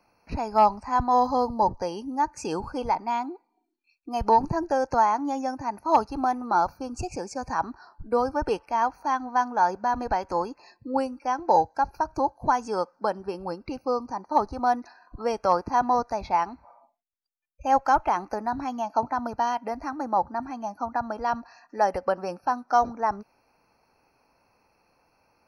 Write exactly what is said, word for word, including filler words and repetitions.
Sài Gòn tham ô hơn một tỷ ngất xỉu khi lãnh án. Ngày bốn tháng tư, Tòa án Nhân dân Thành phố Hồ Chí Minh mở phiên xét xử sơ thẩm đối với bị cáo Phan Văn Lợi, ba mươi bảy tuổi, nguyên cán bộ cấp phát thuốc khoa dược Bệnh viện Nguyễn Tri Phương, Thành phố Hồ Chí Minh về tội tham ô tài sản. Theo cáo trạng, từ năm hai nghìn không trăm mười ba đến tháng mười một năm hai nghìn không trăm mười lăm, Lợi được bệnh viện phân công làm